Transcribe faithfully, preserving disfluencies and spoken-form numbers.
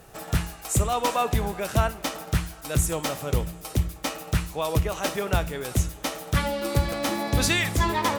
سڵاو بۆ باوکی موگەخان لە سێوم نەفەرۆ خوا وەکێڵ حرفێ و ناکەوێت بژیت